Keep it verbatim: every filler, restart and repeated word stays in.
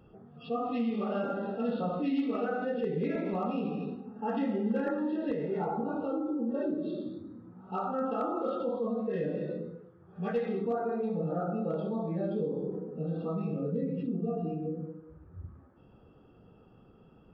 સક્રિય વરસ અને સક્રિય વરસ છે હે સ્વામી આજે મુંડાયું છે ને એ આપણા તારું મુંડાયું છે, આપણા તારું કષ્ટો સહન કર્યા છે, માટે કૃપા કરીને મહારાજની બાજુમાં બિરાજો અને સ્વામી હૃદયથી ઉભા થઈ ગયા.